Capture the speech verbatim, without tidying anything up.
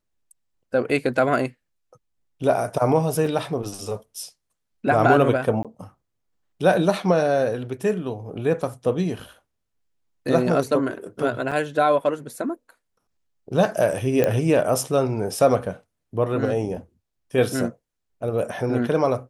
طب ايه كان طعمها ايه؟ لا، طعمها زي اللحمة بالظبط. لحمة معمولة انه بقى؟ بالكم. لا، اللحمة البتلو اللي هي بتاعت الطبيخ. يعني اللحمة اصلا الطبيخ ما ما- الطب... ملهاش دعوة خالص بالسمك؟ لا، هي هي أصلا سمكة بر امم. مائية، امم. ترسة. أنا ب... احنا امم. بنتكلم على